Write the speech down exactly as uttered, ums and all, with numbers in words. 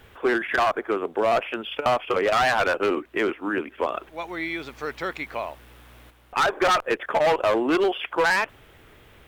clear shot because of brush and stuff. So yeah, I had a hoot. It was really fun. What were you using for a turkey call? I've got, it's called a Little Scratch.